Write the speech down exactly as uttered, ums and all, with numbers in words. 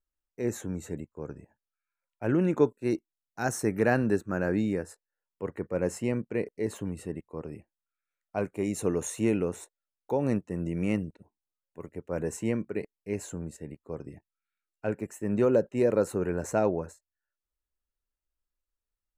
es su misericordia. Al único que hace grandes maravillas, porque para siempre es su misericordia. Al que hizo los cielos con entendimiento, porque para siempre es su misericordia. Al que extendió la tierra sobre las aguas,